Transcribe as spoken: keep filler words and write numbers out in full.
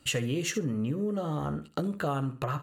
विषयेषु न्यूनान् अङ्कान् प्राप्य